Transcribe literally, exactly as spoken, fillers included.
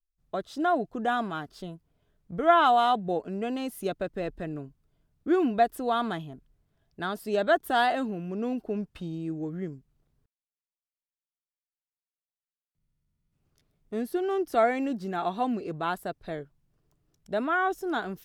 Ɔkyena wo kuda amakye, bere a wɔabɔ nnɔ no asia pɛpɛɛpɛ no, wim bɛtew ama hɛn, nanso yɛbɛtaa ahu omununkum pii wɔ wim. Nsu no ntɔre no gyina ɔha mu ebiasa pɛr. Dɛm ara nso na